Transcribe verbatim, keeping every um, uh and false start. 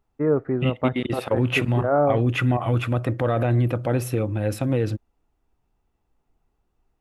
Eu fiz uma Isso, a participação última, a especial. última, a última temporada a Anitta apareceu, é essa mesmo.